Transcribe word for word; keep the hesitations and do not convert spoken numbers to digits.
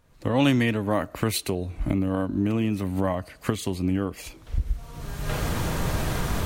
They're only made of rock crystal, and there are millions of rock crystals in the earth.